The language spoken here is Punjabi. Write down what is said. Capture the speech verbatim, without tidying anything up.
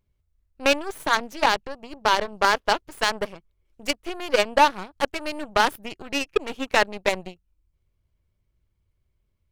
ਮੈਨੂੰ ਸਾਂਝੇ ਆਟੋ ਦੀ ਬਾਰੰਬਾਰਤਾ ਪਸੰਦ ਹੈ ਜਿੱਥੇ ਮੈਂ ਰਹਿੰਦਾ ਹਾਂ ਅਤੇ ਮੈਨੂੰ ਬੱਸ ਦੀ ਉਡੀਕ ਨਹੀਂ ਕਰਨੀ ਪੈਂਦੀ।